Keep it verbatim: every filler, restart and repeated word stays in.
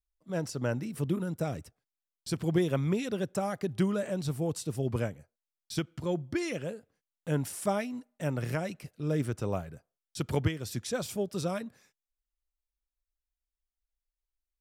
mensen, man, die verdoen hun tijd. Ze proberen meerdere taken, doelen enzovoorts te volbrengen. Ze proberen een fijn en rijk leven te leiden. Ze proberen succesvol te zijn.